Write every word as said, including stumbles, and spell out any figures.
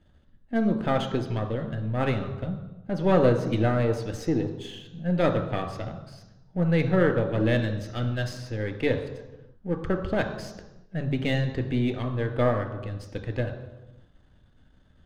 and Lukashka's mother and Marianka, as well as Elias Vasilich and other Cossacks, when they heard of Olenin's unnecessary gift, were perplexed and began to be on their guard against the cadet.